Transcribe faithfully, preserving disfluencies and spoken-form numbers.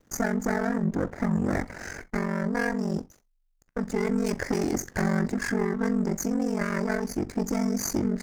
相交了很多朋友。嗯、呃，那你我觉得你也可以，呃，就是问你的经理啊，要一些推荐一些